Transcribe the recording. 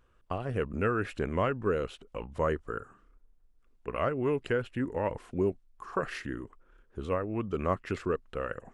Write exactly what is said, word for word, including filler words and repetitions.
I have nourished in my breast a viper, but I will cast you off, will crush you, as I would the noxious reptile.